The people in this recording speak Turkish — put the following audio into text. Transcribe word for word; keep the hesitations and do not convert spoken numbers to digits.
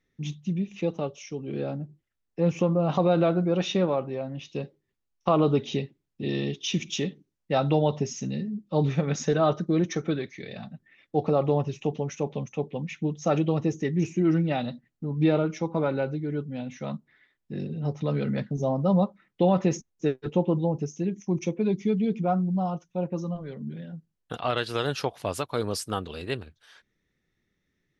ciddi bir fiyat artışı oluyor yani. En son ben haberlerde bir ara şey vardı yani işte tarladaki e, çiftçi yani domatesini alıyor mesela artık böyle çöpe döküyor yani. O kadar domates toplamış toplamış toplamış. Bu sadece domates değil bir sürü ürün yani. Bu bir ara çok haberlerde görüyordum yani şu an e, hatırlamıyorum yakın zamanda ama domatesleri topladığı domatesleri full çöpe döküyor. Diyor ki ben bundan artık para kazanamıyorum diyor yani. Aracıların çok fazla koymasından dolayı değil mi?